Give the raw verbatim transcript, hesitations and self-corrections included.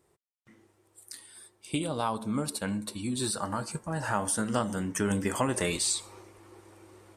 He allowed Merton to use his unoccupied house in London during the holidays.